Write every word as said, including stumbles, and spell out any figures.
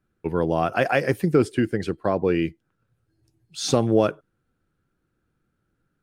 over a lot. I, I think those two things are probably somewhat